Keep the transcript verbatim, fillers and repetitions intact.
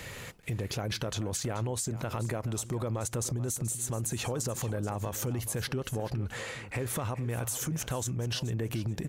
In der Kleinstadt Los Llanos sind nach Angaben des Bürgermeisters mindestens zwanzig Häuser von der Lava völlig zerstört worden. Helfer haben mehr als fünftausend Menschen in der Gegend